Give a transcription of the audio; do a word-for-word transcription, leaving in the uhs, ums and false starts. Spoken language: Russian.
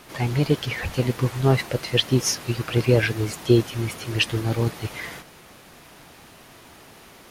Штаты Америки хотели бы вновь подтвердить свою приверженность деятельности Международной